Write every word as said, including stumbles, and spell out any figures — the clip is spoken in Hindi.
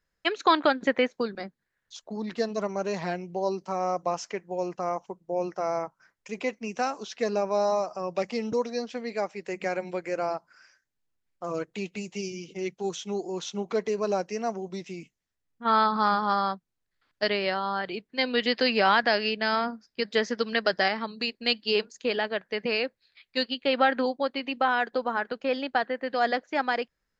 गेम्स कौन कौन से थे स्कूल में? स्कूल के अंदर हमारे हैंडबॉल था, बास्केटबॉल था, फुटबॉल था। क्रिकेट नहीं था उसके अलावा। अ, बाकी इंडोर गेम्स में भी काफी थे, कैरम वगैरह। टीटी थी। एक वो स्नू स्नूकर टेबल आती है ना, वो भी थी। हाँ हाँ हाँ। अरे यार, इतने मुझे तो याद आ गई ना कि जैसे तुमने बताया हम भी इतने गेम्स खेला करते थे, क्योंकि कई बार धूप होती थी बाहर, तो बाहर तो खेल नहीं पाते थे, तो अलग से हमारे